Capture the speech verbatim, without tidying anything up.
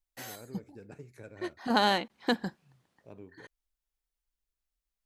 今あるわけじゃないから、はい。あの